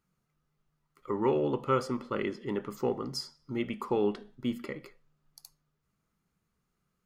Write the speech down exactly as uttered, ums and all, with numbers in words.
A role a person plays in a performance may be called beefcake.